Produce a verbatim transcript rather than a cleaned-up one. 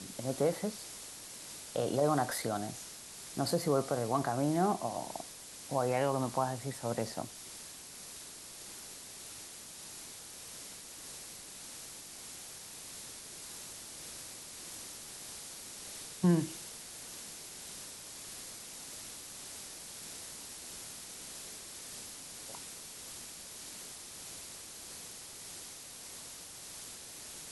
en E T Fs eh, y algo en acciones. No sé si voy por el buen camino o, o hay algo que me puedas decir sobre eso. Mm.